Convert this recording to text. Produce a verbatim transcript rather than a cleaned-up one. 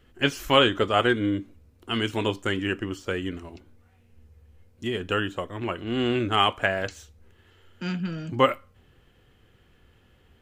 It's funny because I didn't, I mean, it's one of those things you hear people say, you know, yeah, dirty talk. I'm like, mm, nah, I'll pass. Mm-hmm. But